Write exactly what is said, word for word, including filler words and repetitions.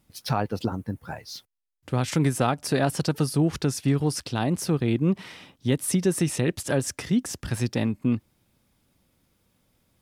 Jetzt zahlt das Land den Preis. Du hast schon gesagt, zuerst hat er versucht, das Virus klein zu reden. Jetzt sieht er sich selbst als Kriegspräsidenten.